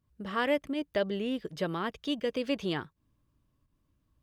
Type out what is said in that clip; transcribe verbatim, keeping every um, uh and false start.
भारत में तब्लीग़ जमात की गतिविधियाँ